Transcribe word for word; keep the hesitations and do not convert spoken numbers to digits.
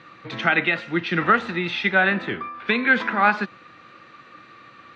to try to guess which universities she got into. Fingers crossed